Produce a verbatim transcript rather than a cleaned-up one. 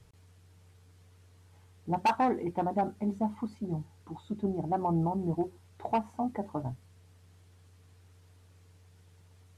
La parole est à Madame Elsa Faucillon, pour soutenir l'amendement numéro trois cent quatre-vingts.